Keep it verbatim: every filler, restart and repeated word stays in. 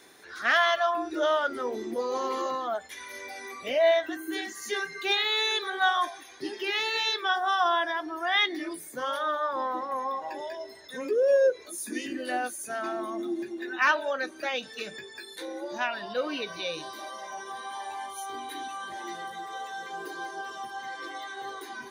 I don't go no more. Ever since you came along, you gave my heart a brand new song. Ooh, sweet love song. I want to thank you. Hallelujah, Jesus.